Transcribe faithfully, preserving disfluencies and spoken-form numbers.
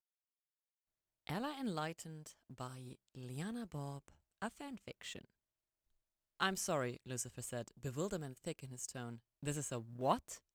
Ella Enlightened by Liana Bob, a fanfiction. I'm sorry, Lucifer said, bewilderment thick in his tone. This is a what?